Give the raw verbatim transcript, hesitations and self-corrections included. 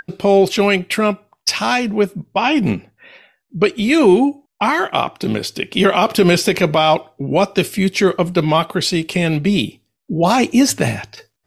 The poll showing Trump tied with Biden. But you are optimistic. You're optimistic about what the future of democracy can be. Why is that?